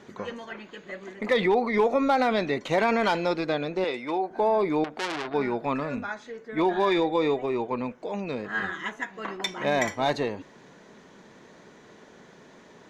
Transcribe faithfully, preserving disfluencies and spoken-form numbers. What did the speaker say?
이거. 이게 먹으니까 배불러. 그러니까 요 요것만 하면 돼. 계란은 안 넣어도 되는데 요거 요거 요거 요거는 요거 요거 요거 요거는 꼭 넣어야 돼. 아, 아삭거리고 많이. 예, 맞아요.